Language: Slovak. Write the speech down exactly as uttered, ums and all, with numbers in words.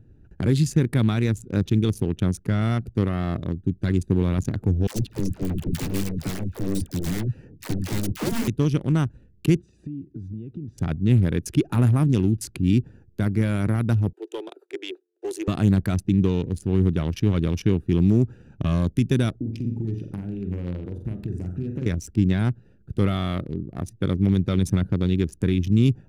Režisérka Mária Čengel-Solčanská, ktorá tu takisto bola raz ako host. Je to, že ona, keď si s niekým sadne herecky, ale hlavne ľudský, tak rada ho potom keby pozýva aj na casting do svojho ďalšieho a ďalšieho filmu. Uh, ty teda účinkuješ aj v rozprávke Zakliatá jaskyňa, ktorá asi teraz momentálne sa nachádza niekde v Strižni